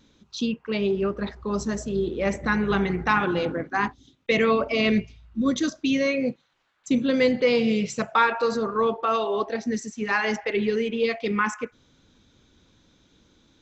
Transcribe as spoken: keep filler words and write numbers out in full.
chicle y otras cosas y es tan lamentable, ¿verdad? Pero eh, muchos piden simplemente zapatos o ropa o otras necesidades, pero yo diría que más que